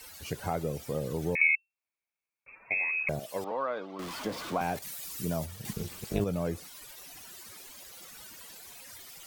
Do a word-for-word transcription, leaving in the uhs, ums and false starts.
Chicago for Aurora. Uh, Aurora it was just flat, you know, Illinois.